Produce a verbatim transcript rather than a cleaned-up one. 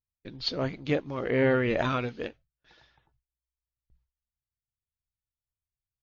and so I can get more area out of it.